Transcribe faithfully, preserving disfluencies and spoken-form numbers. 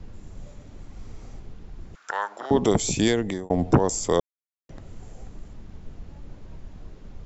погода в сергиевом посаде